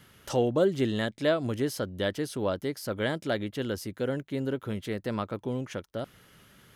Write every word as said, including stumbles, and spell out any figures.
थौबल जिल्ल्यांतल्या म्हजे सद्याचे सुवातेक सगळ्यांत लागींचें लसीकरण केंद्र खंयचें तें म्हाका कळूंक शकता?